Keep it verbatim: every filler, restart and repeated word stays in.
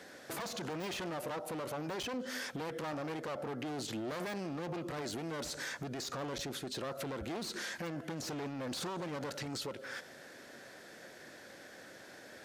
First donation of Rockefeller Foundation. Later on, America produced eleven Nobel Prize winners with the scholarships which Rockefeller gives, and penicillin and so many other things were